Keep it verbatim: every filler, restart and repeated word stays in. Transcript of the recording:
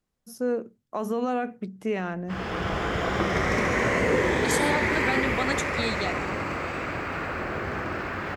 azalarak bitti yani. İş hayatında bence bana çok iyi geldi.